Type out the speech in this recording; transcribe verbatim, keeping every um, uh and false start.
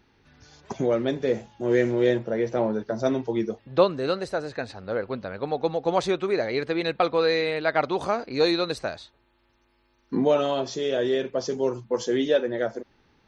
Igualmente, muy bien, muy bien, por aquí estamos, descansando un poquito. ¿Dónde? ¿Dónde estás descansando? A ver, cuéntame, ¿cómo, cómo, cómo ha sido tu vida? Ayer te vi en el palco de la Cartuja y hoy ¿dónde estás? Bueno, sí, ayer pasé por, por Sevilla, tenía que hacer